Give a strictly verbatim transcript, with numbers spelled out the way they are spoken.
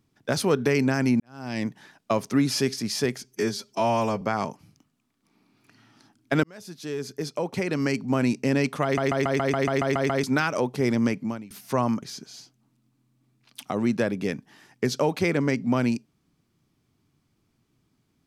That's what day ninety-nine of three sixty-six is all about. And the message is, it's okay to make money in a crisis. It's not okay to make money from crisis. I'll read that again. It's okay to make money